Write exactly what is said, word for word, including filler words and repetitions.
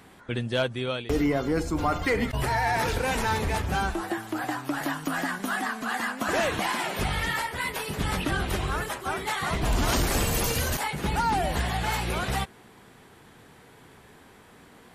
விடிஞ்சா தீபாவளி ஏரியாவே சும்மா